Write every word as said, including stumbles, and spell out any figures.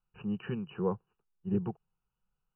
fini qu'une, tu vois. Il est beaucoup